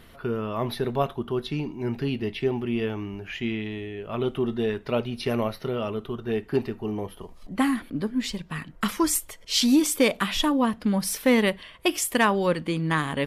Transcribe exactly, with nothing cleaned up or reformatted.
că am sărbat cu toții întâi decembrie și alături de tradiția noastră, alături de cântecul nostru. Da, domnul Șerban, a fost și este așa o atmosferă extraordinară,